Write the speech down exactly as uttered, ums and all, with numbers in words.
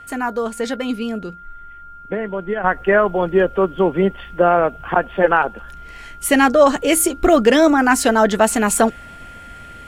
Senador, seja bem-vindo. Bem, bom dia, Raquel, bom dia a todos os ouvintes da Rádio Senado. Senador, esse Programa Nacional de Vacinação